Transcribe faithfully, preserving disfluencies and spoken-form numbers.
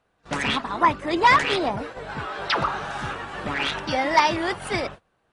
他把外壳压扁。原来如此。